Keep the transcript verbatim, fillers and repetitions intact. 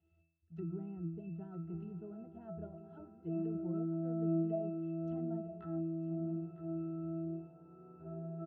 The Grand Saint Giles Cathedral in the capital hosting the World Service today, ten months after.